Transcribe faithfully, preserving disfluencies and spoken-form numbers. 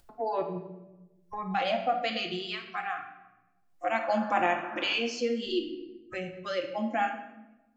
por, por varias papelerías para, para comparar precios y pues poder comprar